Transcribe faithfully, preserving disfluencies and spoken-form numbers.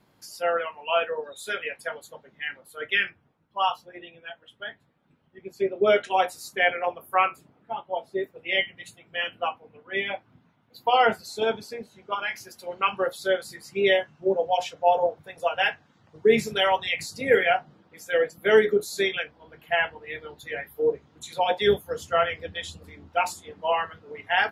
necessarily on a LODA or a, certainly a telescopic handler. So again, class leading in that respect. You can see the work lights are standard on the front. Can't quite see it, but the air conditioning mounted up on the rear. As far as the services, you've got access to a number of services here, water washer bottle, things like that. The reason they're on the exterior is there is very good sealing on the cab on the M L T A forty, which is ideal for Australian conditions in dusty environment that we have.